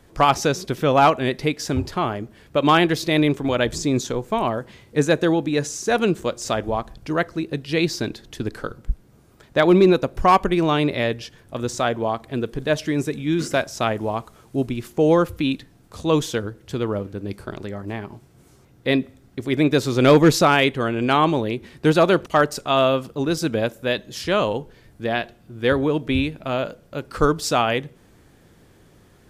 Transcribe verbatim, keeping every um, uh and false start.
process to fill out, and it takes some time. But my understanding from what I've seen so far is that there will be a seven-foot sidewalk directly adjacent to the curb. That would mean that the property line edge of the sidewalk and the pedestrians that use that sidewalk will be four feet closer to the road than they currently are now. And if we think this is an oversight or an anomaly, there's other parts of Elizabeth that show that there will be a, a curbside